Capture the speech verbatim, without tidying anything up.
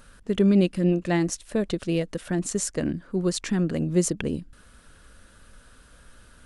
The Dominican glanced furtively at the Franciscan, who was trembling visibly.